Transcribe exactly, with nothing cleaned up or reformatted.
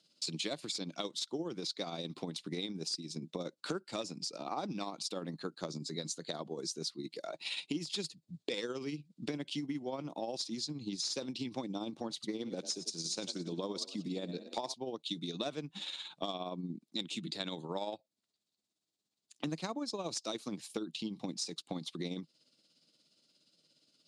Jefferson outscore this guy in points per game this season, but Kirk Cousins, uh, I'm not starting Kirk Cousins against the Cowboys this week. Uh, he's just barely been a Q B one all season. He's seventeen point nine points per game. That's it's essentially the lowest Q B end possible, a Q B eleven, um, and Q B ten overall. And the Cowboys allow a stifling thirteen point six points per game